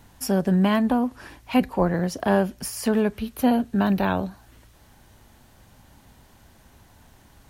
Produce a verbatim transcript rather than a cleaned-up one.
So the Mandal headquarters of Sri Lupita Mandal.